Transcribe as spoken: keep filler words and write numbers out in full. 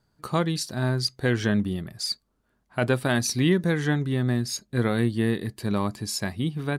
کاری است از پرژن بی ام اس. هدف اصلی پرژن بی ام اس ارائه اطلاعات صحیح و